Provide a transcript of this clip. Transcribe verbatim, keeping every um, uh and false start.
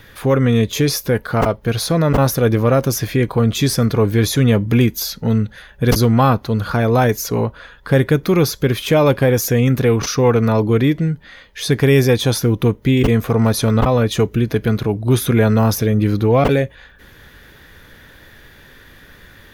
forme necesită ca persoana noastră adevărată să fie concisă într-o versiune blitz, un rezumat, un highlights, o caricatură superficială care să intre ușor în algoritm și să creeze această utopie informațională cioplită pentru gusturile noastre individuale,